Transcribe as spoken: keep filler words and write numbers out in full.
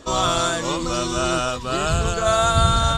Di surga